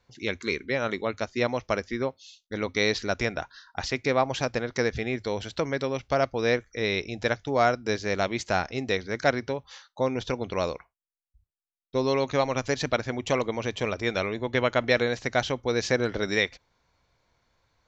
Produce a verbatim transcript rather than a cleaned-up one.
y el clear, bien, al igual que hacíamos parecido en lo que es la tienda. Así que vamos a tener que definir todos estos métodos para poder eh, interactuar desde la vista index del carrito con nuestro controlador. Todo lo que vamos a hacer se parece mucho a lo que hemos hecho en la tienda, lo único que va a cambiar en este caso puede ser el redirect.